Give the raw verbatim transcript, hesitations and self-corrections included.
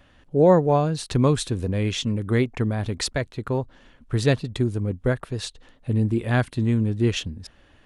War was, to most of the nation, a great dramatic spectacle, presented to them at breakfast and in the afternoon editions.